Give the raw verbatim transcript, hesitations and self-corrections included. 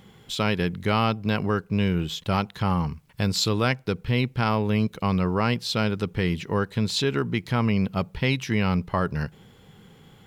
site at god network news dot com and select the PayPal link on the right side of the page, or consider becoming a Patreon partner.